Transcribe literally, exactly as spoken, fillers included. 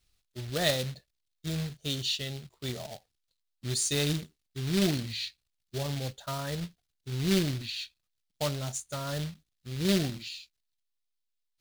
red in Haitian Creole. You say rouge. One more time, rouge. One last time, rouge.